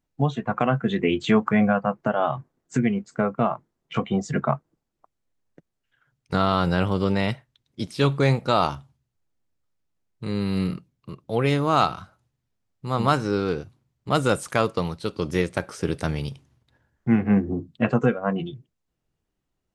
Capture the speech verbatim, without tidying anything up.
もし宝くじでいちおく円が当たったら、すぐに使うか、貯金するか。ああ、なるほどね。いちおく円か。うーん、俺は、まあ、うん。まず、まずは使うと思う。ちょっと贅沢するために。うん、うん、うん。え、例えば何に？